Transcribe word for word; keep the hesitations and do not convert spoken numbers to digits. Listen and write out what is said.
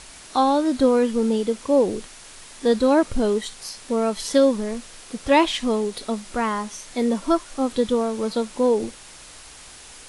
All the doors were made of gold. The doorposts were of silver, the thresholds of brass, and the hoof of the door was of gold.